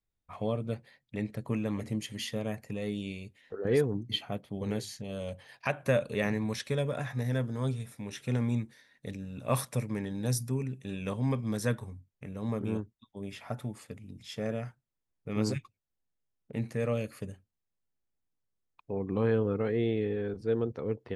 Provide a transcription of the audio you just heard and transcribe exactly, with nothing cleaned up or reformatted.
الحوار ده، اللي انت كل لما تمشي في الشارع تلاقي ناس تلاقيهم. بتشحت وناس آه، حتى يعني المشكلة بقى احنا هنا بنواجه في مشكلة مين الأخطر من الناس دول؟ اللي هم بمزاجهم، اللي هم بيقعدوا مم. ويشحتوا في الشارع مم. بمزاجهم. انت ايه رأيك في ده؟ والله أنا رأيي زي ما أنت قلت،